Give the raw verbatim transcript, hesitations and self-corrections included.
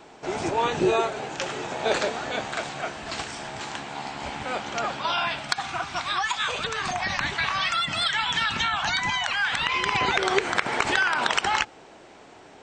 These ones up.